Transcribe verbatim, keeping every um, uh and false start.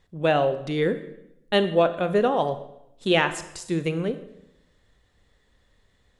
"Well, dear, and what of it all?" he asked soothingly.